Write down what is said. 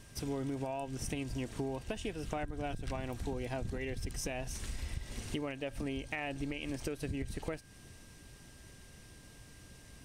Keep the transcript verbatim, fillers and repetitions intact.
So we'll remove all of the stains in your pool, especially if it's a fiberglass or vinyl pool, you have greater success. You want to definitely add the maintenance dose of your sequester